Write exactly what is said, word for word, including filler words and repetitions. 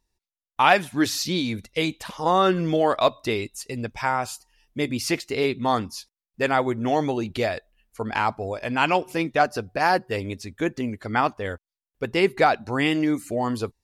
I've received a ton more updates in the past maybe six to eight months than I would normally get from Apple. And I don't think that's a bad thing. It's a good thing to come out there. But they've got brand new forms of